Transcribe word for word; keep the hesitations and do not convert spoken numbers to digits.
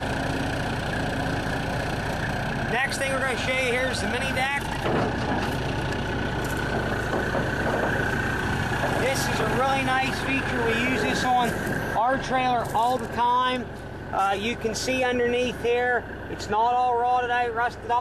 Next thing we're going to show you here is the mini deck. This is a really nice feature. We use this on our trailer all the time. Uh, you can see underneath here, it's not all rotted out, rusted up.